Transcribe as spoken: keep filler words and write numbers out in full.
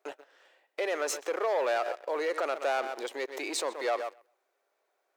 enemmän sitten rooleja. Oli ekana tää, jos miettii isompia